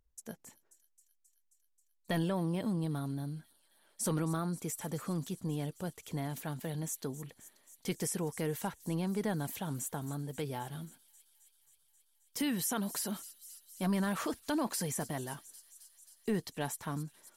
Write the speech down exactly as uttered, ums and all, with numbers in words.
Den långe unge mannen, som romantiskt hade sjunkit ner på ett knä framför hennes stol, tycktes råka ur fattningen vid denna framstammande begäran. Tusan också! Jag menar sjutton också, Isabella! Utbrast han